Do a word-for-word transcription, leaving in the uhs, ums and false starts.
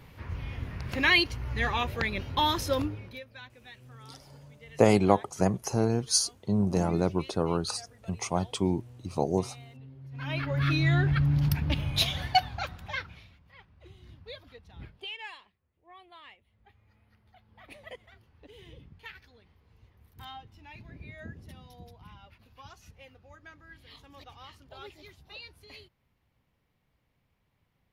Tonight, they're offering an awesome give-back event for us. We did it they locked themselves in their laboratories and tried to evolve. Tonight, we're here. We have a good time. Dana, we're on live. Cackling. Uh, tonight, we're here till uh, the bus and the board members and some of the awesome dogs. Oh, here's Fancy.